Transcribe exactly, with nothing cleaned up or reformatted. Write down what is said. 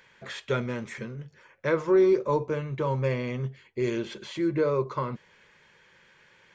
next dimension, every open domain is pseudo-convex.